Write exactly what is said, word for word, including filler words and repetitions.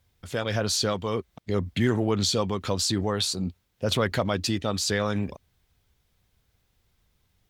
My family had a sailboat, you know, a beautiful wooden sailboat called Seahorse. And that's where I cut my teeth on sailing.